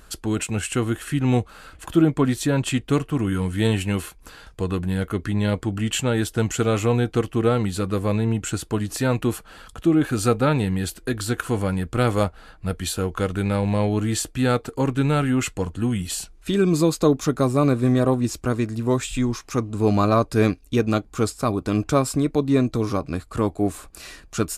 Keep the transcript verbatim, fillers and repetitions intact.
społecznościowych filmu, w którym policjanci torturują więźniów. Podobnie jak opinia publiczna, jestem przerażony torturami zadawanymi przez policjantów, których zadaniem jest egzekwowanie prawa, napisał kardynał Maurice Piat, ordynariusz Port Louis. Film został przekazany wymiarowi sprawiedliwości już przed dwoma laty, jednak przez cały ten czas nie podjęto żadnych kroków. Przed